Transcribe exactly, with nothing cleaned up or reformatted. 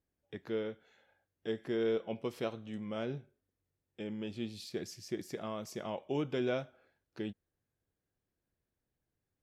et que et que on peut faire du mal, et mais c'est c'est c'est un c'est un au-delà que